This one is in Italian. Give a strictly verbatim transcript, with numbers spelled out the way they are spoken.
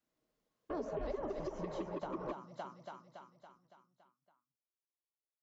Non sapevo fossi in città.